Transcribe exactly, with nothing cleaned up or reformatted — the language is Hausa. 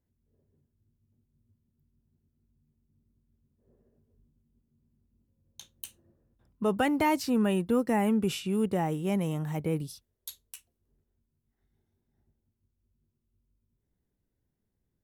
Babban daji mai dogayen bishiyu da yanayin hadari.